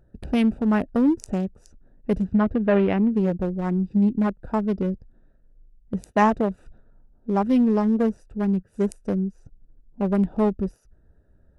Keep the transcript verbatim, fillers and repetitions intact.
claim for my own sex, it is not a very enviable one, you need not covet it, is that of loving longest when existence, or when hope is